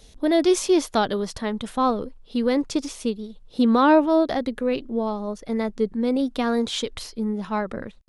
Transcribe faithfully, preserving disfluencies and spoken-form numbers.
When Odysseus thought it was time to follow, he went to the city. He marveled at the great walls and at the many gallant ships in the harbors.